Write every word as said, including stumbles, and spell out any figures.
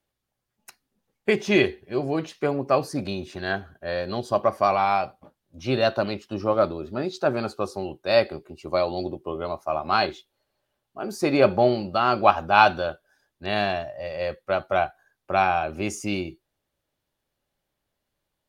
Petit, eu vou te perguntar o seguinte, né, eh, não só pra falar diretamente dos jogadores, mas a gente tá vendo a situação do técnico, que a gente vai ao longo do programa falar mais, mas não seria bom dar uma guardada, né, eh eh, pra pra pra ver se